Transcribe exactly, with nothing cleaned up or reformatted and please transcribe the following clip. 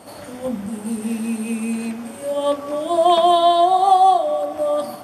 Amin ya Allah.